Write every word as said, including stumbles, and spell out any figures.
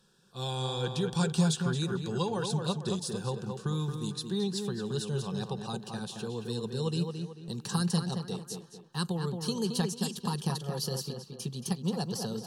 Uh, dear podcast creator, below are some updates to help improve the experience for your listeners on Apple Podcast show availability and content updates. Apple routinely checks each podcast R S S feed to detect new episodes